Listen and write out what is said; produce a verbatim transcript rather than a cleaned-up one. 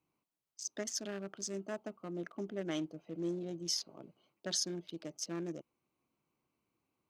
Spesso era rappresentata come il complemento femminile di Sole, personificazione del